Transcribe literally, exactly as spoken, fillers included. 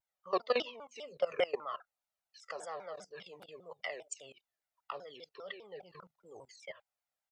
«Готуємося дверима», – сказав навздогін йому Евстій, але Вікторій не відгукнувся.